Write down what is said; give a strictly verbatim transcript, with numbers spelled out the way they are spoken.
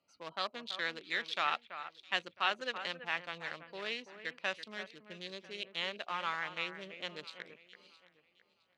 This will help ensure that your shop has a positive impact on your employees, your customers, your community, and on our amazing industry.